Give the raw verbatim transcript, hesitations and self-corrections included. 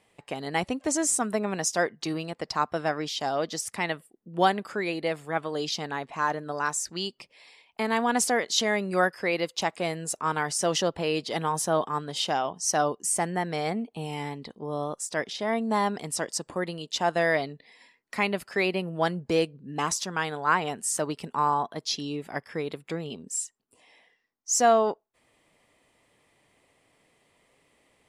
And I think this is something I'm going to start doing at the top of every show, just kind of one creative revelation I've had in the last week. And I want to start sharing your creative check-ins on our social page and also on the show. So send them in and we'll start sharing them and start supporting each other and kind of creating one big mastermind alliance so we can all achieve our creative dreams. So